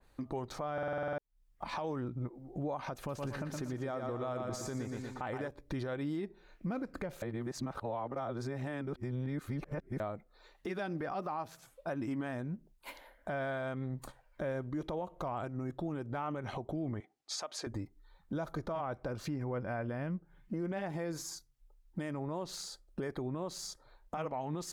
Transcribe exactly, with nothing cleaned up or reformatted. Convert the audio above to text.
بورتفوليو حول واحد فاصلة خمسة مليار دولار بالسنة عائدات تجارية ما بتكفي اللي بيسمحوا عبر الذهن اللي في الكثير. إذن بأضعف الإيمان بيتوقع أنه يكون الدعم الحكومي سبسيدي لقطاع الترفيه والإعلام يناهز اثنين ونص ثلاثة ونص أربعة ونص